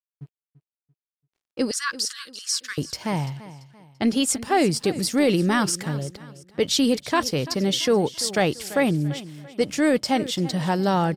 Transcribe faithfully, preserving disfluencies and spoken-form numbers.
It was absolutely straight hair, and he supposed it was really mouse-coloured, but she had cut it in a short, straight fringe that drew attention to her large,